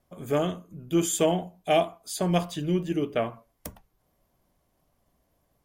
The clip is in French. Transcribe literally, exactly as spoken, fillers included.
vingt deux cents à San Martino di Lota